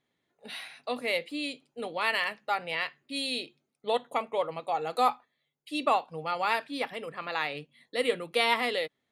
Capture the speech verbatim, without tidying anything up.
โอเค พี่ หนูว่านะ ตอนเนี้ยพี่ลดความโกรธลงมาก่อน แล้วก็พี่บอกหนูมาว่า พี่อยากให้หนูทำอะไร แล้วเดี๋ยวหนูแก้ให้เลย